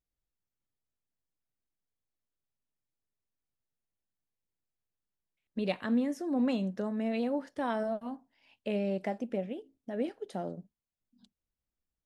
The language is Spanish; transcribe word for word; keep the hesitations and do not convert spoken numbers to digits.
Mira, a mí en su momento me había gustado eh, Katy Perry. ¿La había escuchado?